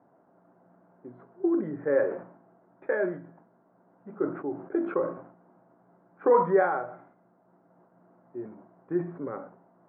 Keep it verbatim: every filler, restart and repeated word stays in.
His hoodie hair carried, he could throw pictures, throw gas in this man.